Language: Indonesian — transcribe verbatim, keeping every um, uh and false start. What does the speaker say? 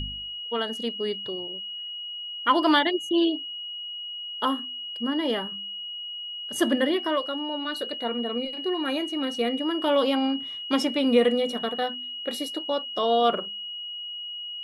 Kepulauan Seribu itu. Aku kemarin sih, oh gimana ya? Sebenarnya kalau kamu mau masuk ke dalam-dalamnya itu lumayan sih Mas Yan. Cuman kalau yang masih pinggirnya Jakarta Persis itu kotor.